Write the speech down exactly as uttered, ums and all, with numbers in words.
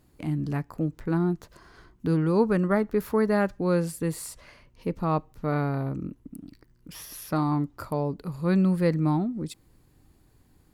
and La Complainte de l'Aube. And right before that was this hip-hop um, song called Renouvellement, which